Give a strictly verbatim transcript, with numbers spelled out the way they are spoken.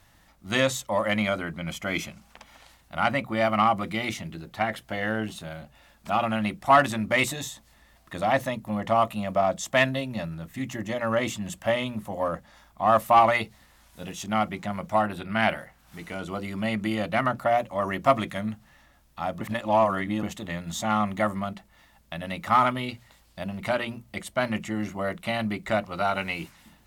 this or any other administration. And I think we have an obligation to the taxpayers, uh, not on any partisan basis, because I think when we're talking about spending and the future generations paying for our folly, that it should not become a partisan matter. Because whether you may be a Democrat or Republican, I believe that law are interested in sound government and an economy and in cutting expenditures where it can be cut without any